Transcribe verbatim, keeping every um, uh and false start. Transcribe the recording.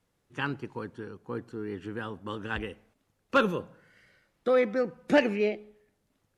Канти, който, който е живял в България. Първо, той е бил първият